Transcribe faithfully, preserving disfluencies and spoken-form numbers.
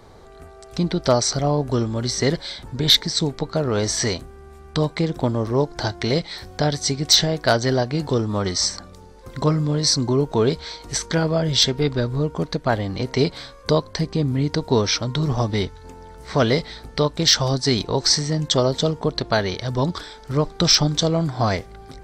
কিন্তু তাছাড়াও গোলমরিচের বেশ কিছু উপকার রয়েছে। ত্বকের কোনো রোগ থাকলে তার চিকিৎসায় কাজে লাগে গোলমরিচ। গোলমরিচ গুঁড়ো করে স্ক্রাবার হিসেবে ব্যবহার করতে পারেন, এতে ত্বক থেকে মৃত কোষ দূর হবে, ফলে ত্বকে সহজেই অক্সিজেন চলাচল করতে পারে এবং রক্ত সঞ্চালন হয়।